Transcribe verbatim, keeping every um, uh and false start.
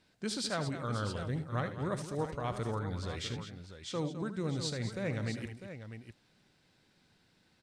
This is how we earn our living, right? We're a for-profit organization, so we're doing the same thing. I mean, if,